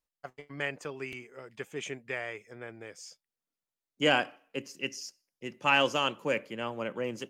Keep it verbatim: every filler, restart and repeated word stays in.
having a mentally uh, deficient day, and then this. Yeah, it's it's it piles on quick. You know, when it rains, it